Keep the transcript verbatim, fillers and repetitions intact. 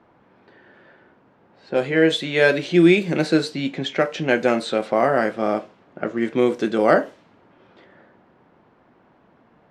So here's the uh, the Huey, and this is the construction I've done so far. I've uh, I've removed the door.